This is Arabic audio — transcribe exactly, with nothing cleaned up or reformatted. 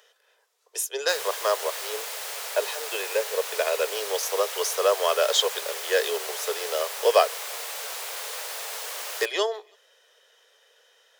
بسم الله الرحمن الرحيم. الحمد لله رب العالمين، والصلاة والسلام على أشرف الأنبياء والمرسلين، وبعد. اليوم